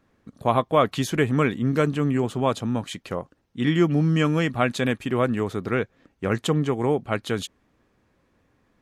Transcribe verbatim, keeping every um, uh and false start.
과학과 기술의 힘을 인간적 요소와 접목시켜 인류 문명의 발전에 필요한 요소들을 열정적으로 발전시킵니다.